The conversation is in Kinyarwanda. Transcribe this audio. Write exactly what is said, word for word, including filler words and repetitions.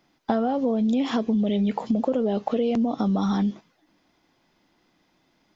Ababonye Habumuremyi ku mugoroba yakoreyemo amahano